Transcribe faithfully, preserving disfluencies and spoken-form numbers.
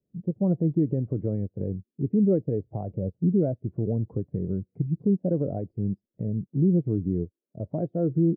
Just want to thank you again for joining us today. If you enjoyed today's podcast, we do ask you for one quick favor. Could you please head over to iTunes and leave us a review? A five-star review